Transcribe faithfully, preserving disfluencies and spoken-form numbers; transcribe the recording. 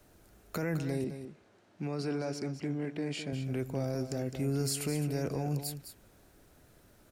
Currently, Mozilla's implementation requires that users train their own